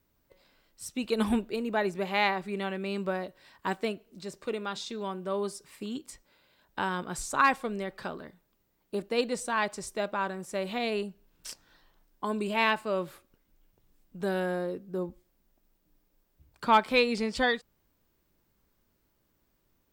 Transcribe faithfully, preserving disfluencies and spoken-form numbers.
speaking on anybody's behalf, you know what I mean? But I think just putting my shoe on those feet, um, aside from their color, if they decide to step out and say, hey, on behalf of the the Caucasian church,